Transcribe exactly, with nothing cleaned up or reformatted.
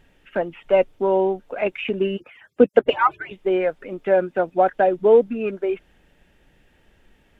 that will actually put the boundaries there in terms of what they will be investing